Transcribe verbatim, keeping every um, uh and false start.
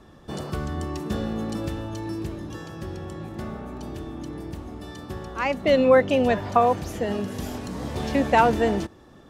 I've been working with Hope since two thousand.